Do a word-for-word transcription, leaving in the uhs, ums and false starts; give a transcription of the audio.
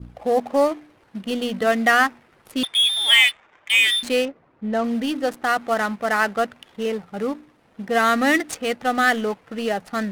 खोखो, गिली डन्डा, सिचे, लङ्दी जस्ता परम्परागत खेलहरू ग्रामीण क्षेत्रमा लोकप्रिय छन्।